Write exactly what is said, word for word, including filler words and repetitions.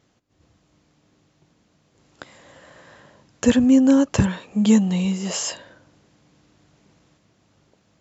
терминатор генезис